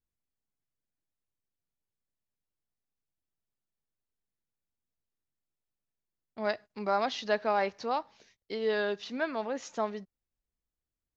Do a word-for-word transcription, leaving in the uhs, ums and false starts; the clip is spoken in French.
Ouais, bah moi je suis d'accord avec toi. Et euh, puis même en vrai, si t'as envie